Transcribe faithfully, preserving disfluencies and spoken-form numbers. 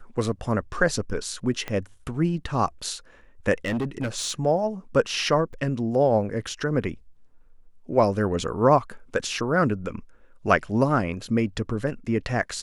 was upon a precipice which had three tops that ended in a small but sharp and long extremity, while there was a rock that surrounded them, like lines made to prevent the attacks